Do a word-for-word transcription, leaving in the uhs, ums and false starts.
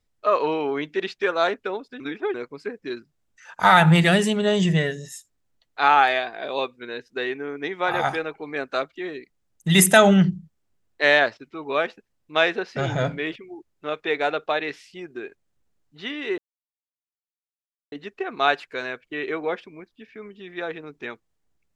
Ah, o Interestelar, então, sem dúvida, né? Com certeza. Ah, milhões e milhões de vezes. Ah, é, é óbvio, né? Isso daí não, nem vale a Ah, pena comentar, porque lista um. é, se tu gosta. Mas assim, no Aham. mesmo, numa pegada parecida de, de temática, né? Porque eu gosto muito de filme de viagem no tempo.